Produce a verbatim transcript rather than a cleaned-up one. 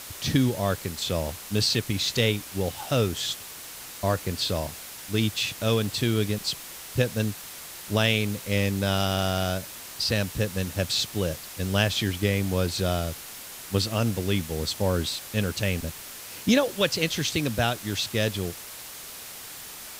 to Arkansas. Mississippi State will host Arkansas. Leach oh and two against Pittman. Lane and uh, Sam Pittman have split, and last year's game was uh, was unbelievable as far as entertainment. You know what's interesting about your schedule?